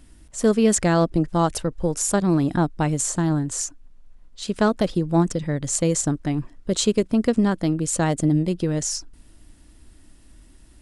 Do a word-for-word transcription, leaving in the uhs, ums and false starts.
Sylvia's galloping thoughts were pulled suddenly up by his silence. She felt that he wanted her to say something, but she could think of nothing besides an ambiguous,